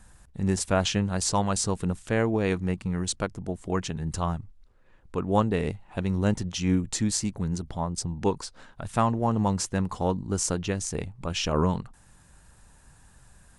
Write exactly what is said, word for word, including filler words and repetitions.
In this fashion, I saw myself in a fair way of making a respectable fortune in time. But one day, having lent a Jew two sequins upon some books, I found one amongst them called Le Sagesse by Charron.